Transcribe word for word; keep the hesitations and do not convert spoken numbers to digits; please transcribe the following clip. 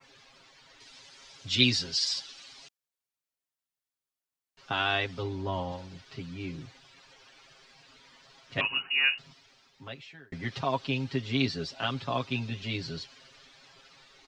Jesus, I belong to you. Okay. Make sure you're talking to Jesus. I'm talking to Jesus.